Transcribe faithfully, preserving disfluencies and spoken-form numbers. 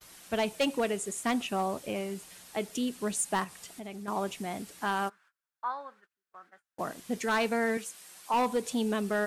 But I think what is essential is a deep respect and acknowledgement of all of the people in this sport, the drivers, all of the team members,